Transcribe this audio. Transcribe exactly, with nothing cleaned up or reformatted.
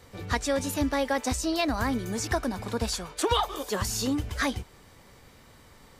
八王子先輩が邪神への愛に無自覚なことでしょう。邪神？はい。